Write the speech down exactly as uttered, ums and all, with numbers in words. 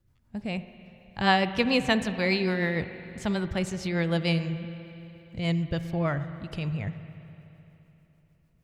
Okay. Uh, give me a sense of where you were, some of the places you were living in before you came here.